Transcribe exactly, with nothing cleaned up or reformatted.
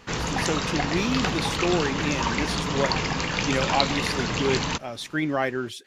So to weave the story in, this is what, you know, obviously good uh, screenwriters